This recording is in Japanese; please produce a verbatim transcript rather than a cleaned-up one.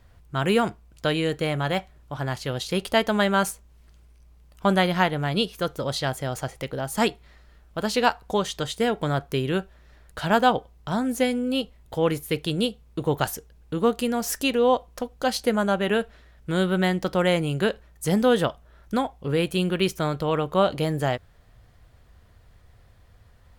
丸よんというテーマでお話をしていきたいと思います。本題に入る前に一つお知らせをさせてください。私が講師として行っている体を安全に効率的に動かす動きのスキルを特化して学べるムーブメントトレーニング全道場のウェイティングリストの登録を現在